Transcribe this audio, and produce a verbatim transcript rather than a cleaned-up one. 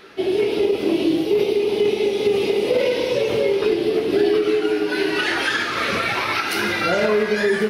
Very, very good.